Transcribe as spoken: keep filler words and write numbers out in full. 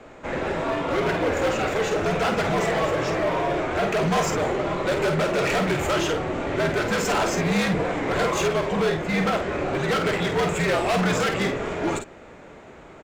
يقول لك والفشل فشل، ده انت عندك مصنع فشل، ده انت المصنع، ده انت تبدل حمل الفشل، ده انت تسع سنين ما خدتش الا بطوله يتيمه اللي جاب لك الاجوان فيها عمرو زكي